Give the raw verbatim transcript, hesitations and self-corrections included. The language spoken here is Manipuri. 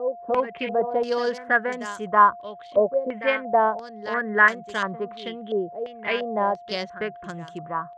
ꯍꯧꯈꯤꯕ ꯆꯌꯣꯜ ꯁꯚꯦꯟ ꯁꯤꯗ ꯑꯣꯛꯁꯤꯖꯦꯟꯗ ꯑꯣꯟꯂꯥꯏꯟ ꯇ꯭ꯔꯥꯟꯖꯦꯛꯁꯟꯒꯤ ꯑꯩꯅ ꯀꯦꯁꯕꯦꯛ ꯐꯪꯈꯤꯕ꯭ꯔꯥ?